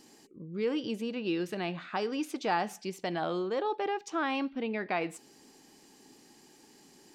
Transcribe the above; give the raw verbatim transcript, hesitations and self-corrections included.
really easy to use, and I highly suggest you spend a little bit of time putting your guides